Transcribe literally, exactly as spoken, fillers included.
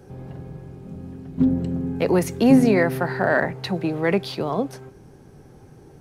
It was easier for her to be ridiculed